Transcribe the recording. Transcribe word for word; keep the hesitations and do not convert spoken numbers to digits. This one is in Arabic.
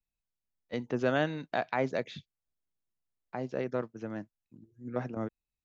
انت زمان آه، عايز اكشن، عايز اي ضرب زمان. الواحد لما